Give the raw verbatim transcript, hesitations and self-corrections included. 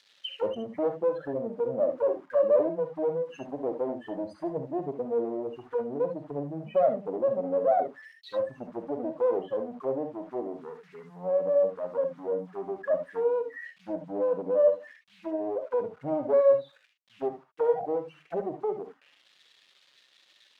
Los impuestos suelen tener una causa, cada uno tiene su propia causa de destino, incluso como los estadounidenses tienen un plan, programa legal, se hace su propio licores, hay licores de todo, de nuevas, de aguardiente, de café, de hierbas, de ortigas, de tojos, hay de todo.